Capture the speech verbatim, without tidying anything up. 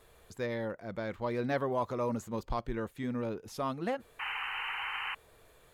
there about Why You'll Never Walk Alone is the most popular funeral song. Let